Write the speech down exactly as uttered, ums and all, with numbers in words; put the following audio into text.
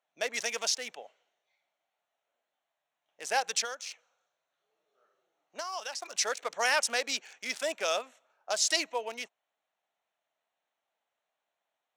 Maybe you think of a steeple. Is that the church? No, that's not the church, but perhaps maybe you think of a steeple when you